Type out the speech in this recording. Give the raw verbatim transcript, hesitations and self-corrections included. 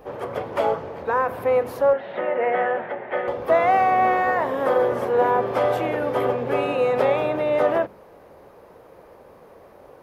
Life ain't so shitty. There's a lot that you can be.